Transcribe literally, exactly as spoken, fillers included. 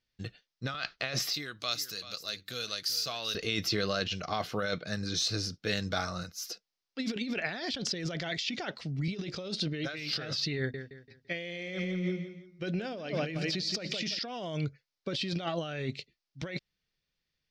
not S tier busted, but like good, like solid A tier legend off rip, and just has been balanced. Even even Ashe, I'd say, is like she got really close to being S tier, um, but no, like, like, like she's like she's strong, but she's not like break.